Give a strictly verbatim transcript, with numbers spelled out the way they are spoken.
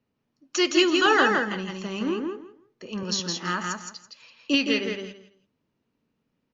Did you, Did you learn, learn anything? anything? The Englishman asked, eager to